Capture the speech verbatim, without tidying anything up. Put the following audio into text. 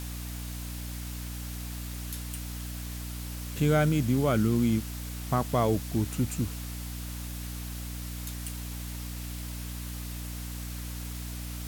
Pírámìdì wà lórí pápá oko tútù.